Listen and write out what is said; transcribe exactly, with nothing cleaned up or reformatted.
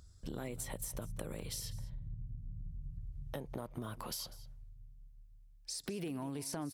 The lights had stopped the race. And not Markus. Speeding only sounds